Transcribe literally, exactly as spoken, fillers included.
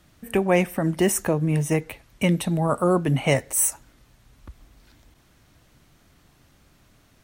moved away from disco music into more urban hits.